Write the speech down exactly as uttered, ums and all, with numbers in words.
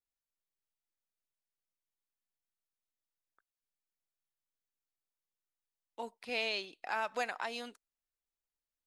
Ok, ah, bueno, hay un,